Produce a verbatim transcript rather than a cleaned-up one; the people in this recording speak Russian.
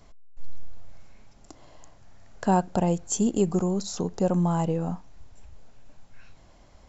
как пройти игру супер марио